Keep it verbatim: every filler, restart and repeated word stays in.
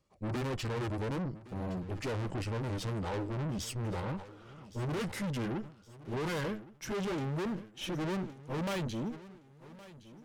올해나 지난해보다는 어, 높지 않을 것이라는 예상이 나오고는 있습니다. 오늘의 퀴즈, 올해 최저임금 시급은 얼마인지